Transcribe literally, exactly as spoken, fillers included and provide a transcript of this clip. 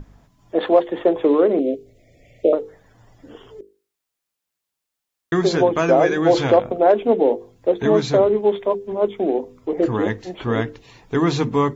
That's what's the sense of ruining it? So, there was a, by the way, there was a... stuff imaginable. That's the most valuable stuff imaginable. Correct, correct. There was a book